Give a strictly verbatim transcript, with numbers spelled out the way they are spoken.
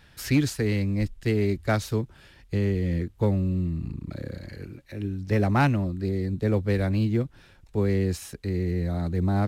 Circe en este caso, eh, con eh, el, de la mano de, de los veranillos, pues eh, además